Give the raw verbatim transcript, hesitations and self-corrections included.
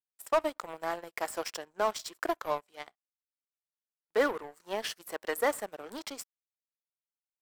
Państwowej Komunalnej Kasy Oszczędności w Krakowie. Był również wiceprezesem Rolniczej